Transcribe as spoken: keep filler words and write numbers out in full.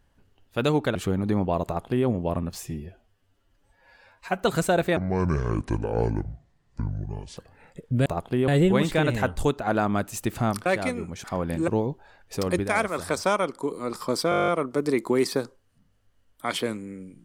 فده هو كلام شوي انه دي مباراة عقلية ومباراة نفسية. حتى الخسارة فيها ما نهاية العالم بالمناسبة عقلية، وإن كانت حتخد علامات استفهام لكن مش حوالين روعه. انت عارف الخسارة الكو... الخسارة البدري كويسة عشان